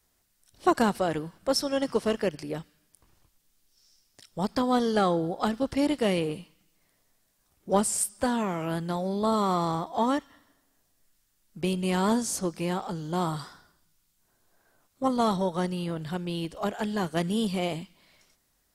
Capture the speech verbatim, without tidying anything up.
फकाफारू, बस उन्होंने कुफर कर दिया। वतवल्लौ, और वो फिर गए। वस्तअनल्लाह, और बेनियाज हो गया अल्लाह। वल्लाहु गनीयुन हमीद, और अल्लाह गनी है,